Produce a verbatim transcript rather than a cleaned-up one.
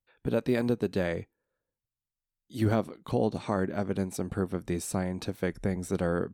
But at the end of the day, you have cold, hard evidence and proof of these scientific things that are